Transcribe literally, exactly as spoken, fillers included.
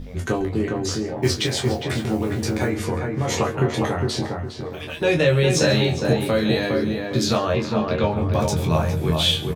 with gold links. It's just what people are willing to pay for it, much like cryptocurrency. I know there is a portfolio design called the Golden Butterfly, which